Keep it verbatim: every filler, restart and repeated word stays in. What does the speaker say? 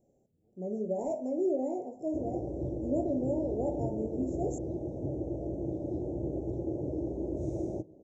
Money, right? Money, right? Of course, right? You want to know what are my wishes?